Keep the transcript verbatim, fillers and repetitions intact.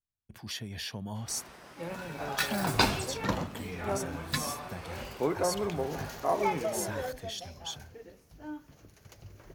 پوشه شماست. سختش نباشد.